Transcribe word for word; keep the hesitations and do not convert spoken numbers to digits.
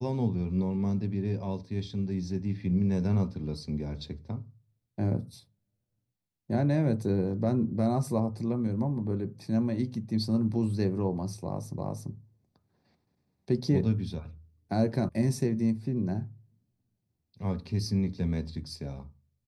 falan oluyorum. Normalde biri altı yaşında izlediği filmi neden hatırlasın gerçekten? Evet. Yani evet, e, ben ben asla hatırlamıyorum ama böyle sinemaya ilk gittiğim sanırım Buz Devri olması lazım lazım. O da Peki güzel. Erkan, en sevdiğin film ne? Aa, kesinlikle Matrix ya.